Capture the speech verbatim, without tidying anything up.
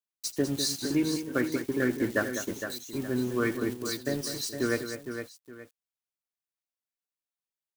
Systems limit particular deductions, even where the expenses direct